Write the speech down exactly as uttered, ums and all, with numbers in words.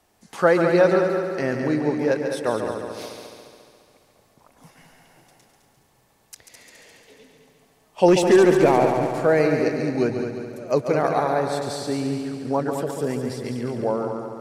pray together, and we will get started. Holy Spirit of God, we pray that you would open our eyes to see wonderful things in your word.